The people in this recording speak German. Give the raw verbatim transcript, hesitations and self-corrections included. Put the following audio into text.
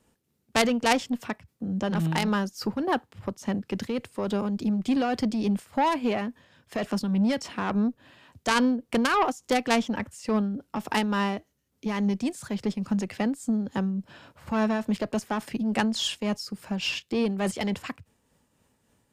bei den gleichen Fakten dann mhm. auf einmal zu hundert Prozent gedreht wurde und ihm die Leute, die ihn vorher für etwas nominiert haben, dann genau aus der gleichen Aktion auf einmal ja eine dienstrechtlichen Konsequenzen ähm, vorwerfen. Ich glaube, das war für ihn ganz schwer zu verstehen, weil sich an den Fakten